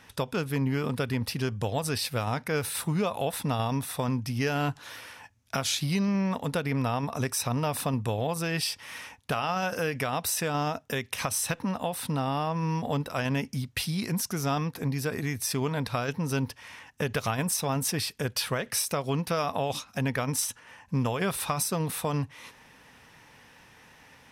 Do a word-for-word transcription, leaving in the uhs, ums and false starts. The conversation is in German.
Doppelvinyl unter dem Titel Borsigwerke, frühe Aufnahmen von dir, erschienen unter dem Namen Alexander von Borsig. Da äh, gab's ja äh, Kassettenaufnahmen und eine E P. Insgesamt in dieser Edition enthalten sind äh, dreiundzwanzig äh, Tracks, darunter auch eine ganz neue Fassung von